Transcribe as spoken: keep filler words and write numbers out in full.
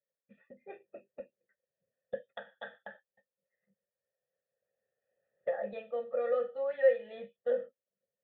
Cada quien compró lo suyo y listo.